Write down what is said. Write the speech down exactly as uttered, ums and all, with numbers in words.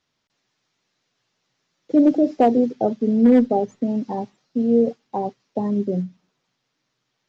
Clinical studies of the new vaccine are still outstanding.